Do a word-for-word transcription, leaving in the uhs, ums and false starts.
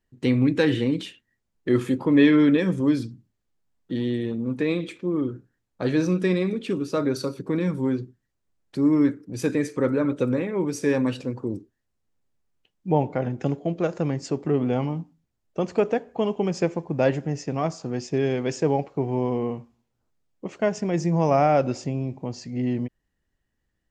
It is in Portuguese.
tem muita gente, eu fico meio nervoso. E não tem, tipo, às vezes não tem nem motivo, sabe? Eu só fico nervoso. Tu, você tem esse problema também ou você é mais tranquilo? Bom, cara, entendo completamente seu problema. Tanto que eu até quando eu comecei a faculdade eu pensei, nossa, vai ser, vai ser bom porque eu vou, vou ficar assim mais enrolado, assim, conseguir